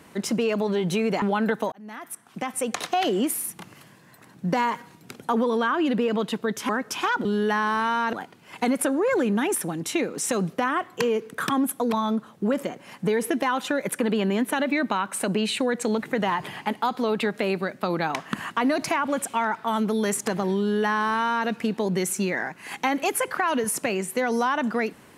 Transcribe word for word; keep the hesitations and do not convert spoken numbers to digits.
to be able to do that. Wonderful. And that's, that's a case that uh, will allow you to be able to protect our tablet. And it's a really nice one too. So that it comes along with it. There's the voucher. It's gonna be in the inside of your box, so be sure to look for that and upload your favorite photo. I know tablets are on the list of a lot of people this year. And it's a crowded space. There are a lot of great